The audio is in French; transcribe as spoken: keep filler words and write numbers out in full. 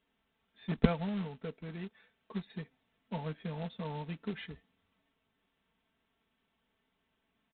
Ses parents l'ont appelé Cosset, en référence à Henri Cochet.